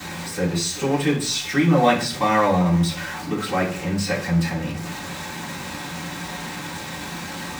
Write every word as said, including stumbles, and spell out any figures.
Their distorted, streamer-like spiral arms looks like insect antennae.